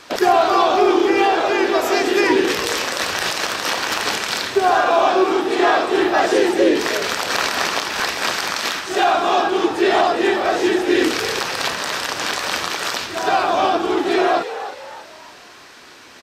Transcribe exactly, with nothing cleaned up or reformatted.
Siamo tutti antifascisti! Siamo tutti antifascisti! Siamo tutti antifascisti! Siamo tutti antifascisti!